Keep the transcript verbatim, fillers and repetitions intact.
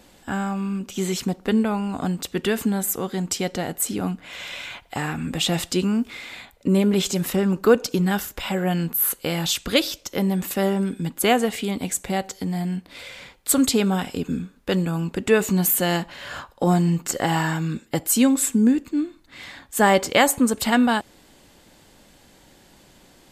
ähm, die sich mit Bindung und bedürfnisorientierter Erziehung ähm, beschäftigen, nämlich dem Film Good Enough Parents. Er spricht in dem Film mit sehr, sehr vielen ExpertInnen zum Thema eben Bindung, Bedürfnisse und ähm, Erziehungsmythen. Seit ersten September